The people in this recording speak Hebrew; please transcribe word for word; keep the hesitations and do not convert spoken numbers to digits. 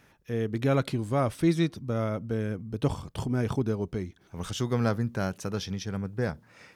בגלל הקרבה הפיזית בתוך תחומי האיחוד האירופאי. אבל חשוב גם להבין את הצד השני של המטבע.